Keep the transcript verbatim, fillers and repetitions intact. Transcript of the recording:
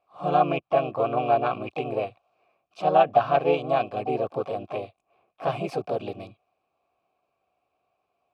ᱦᱚᱞᱟ ᱢᱤᱫᱴᱟᱝ ᱜᱚᱱᱚᱝ ᱟᱱᱟᱜ ᱢᱤᱴᱤᱝ ᱨᱮ ᱪᱟᱞᱟᱜ ᱰᱟᱦᱟᱨ ᱨᱮ ᱤᱧᱟᱹᱜ ᱜᱟᱹᱰᱤ ᱨᱟᱹᱯᱩᱫ ᱮᱱᱛᱮ ᱠᱟᱹᱦᱤᱥ ᱩᱛᱟᱹᱨ ᱞᱤᱱᱟᱹᱧ᱾